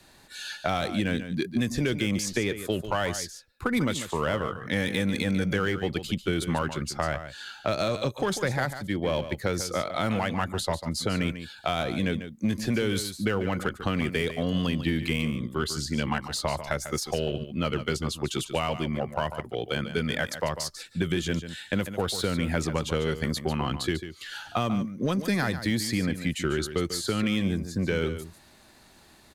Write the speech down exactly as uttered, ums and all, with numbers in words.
Uh, you know, Nintendo games stay at full price pretty much forever, and, and, and they're able to keep those margins high. Uh, of course, they have to do well because, uh, unlike Microsoft and Sony, uh, you know, Nintendo's they're a one-trick pony. They only do game versus, you know, Microsoft has this whole another business which is wildly more profitable than than the Xbox division, and of course, Sony has a bunch of other things going on too. Um, one thing I do see in the future is both Sony and Nintendo